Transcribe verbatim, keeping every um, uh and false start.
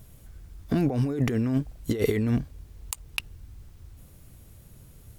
Mbɔ ho aduonu yɛ enum.